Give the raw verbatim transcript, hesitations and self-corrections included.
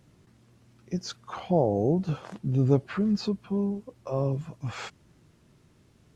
It's called the principle of